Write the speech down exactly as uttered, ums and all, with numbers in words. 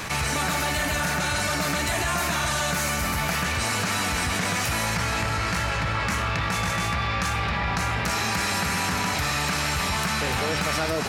pasado